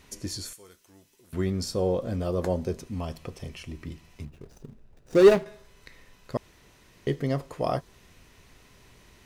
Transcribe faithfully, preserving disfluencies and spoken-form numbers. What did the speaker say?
This is for the group win, so another one that might potentially be interesting. So yeah, shaping up quite